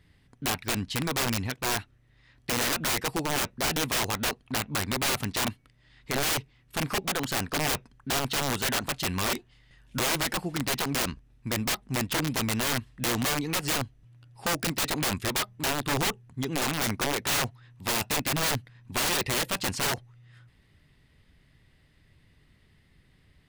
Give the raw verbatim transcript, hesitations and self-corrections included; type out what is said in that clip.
đạt gần chín mươi ba nghìn ha. Tỷ lệ lấp đầy các khu công nghiệp đã đi vào hoạt động đạt bảy mươi ba phần trăm. Hiện nay, phân khúc bất động sản công nghiệp đang trong một giai đoạn phát triển mới. Đối với các khu kinh tế trọng điểm, miền Bắc, miền Trung và miền Nam đều mang những nét riêng. Khu kinh tế trọng điểm phía Bắc đang thu hút những nhóm ngành công nghệ cao và tiên tiến hơn với lợi thế phát triển sau.